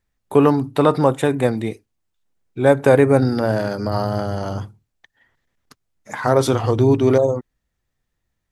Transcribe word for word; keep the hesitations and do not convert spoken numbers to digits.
كلهم ثلاث ماتشات جامدين. لعب تقريبا آه، مع حرس الحدود ولعب